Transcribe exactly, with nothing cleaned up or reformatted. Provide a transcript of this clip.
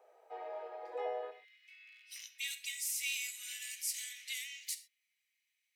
You can see what I turned into.